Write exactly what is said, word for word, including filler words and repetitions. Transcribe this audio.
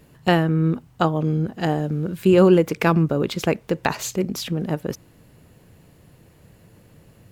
um, on um, viola da gamba, which is like the best instrument ever.